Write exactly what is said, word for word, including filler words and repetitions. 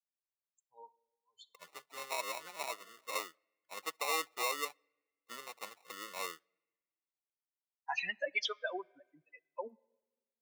كنت انا يعني ما عجبنيش قوي، انا كنت اول شويه في ما كانوش حلوين قوي. عشان انت اكيد شفت اول حلقتين ثلاثه، اول